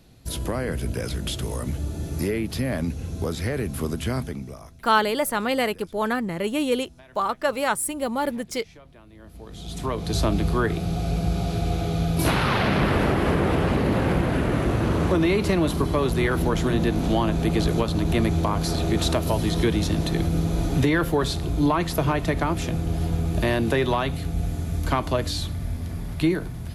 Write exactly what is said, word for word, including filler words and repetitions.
Prior to Desert Storm, the A ten was headed for the chopping block. காலையில சமையல் அறைக்கு போனா நிறைய எலி, பார்க்கவே அசிங்கமா இருந்துச்சு. To some degree. When the A ten was proposed, the Air Force really didn't want it because it wasn't a gimmick box that you could stuff all these goodies into. The Air Force likes the high-tech option, and they like complex gear.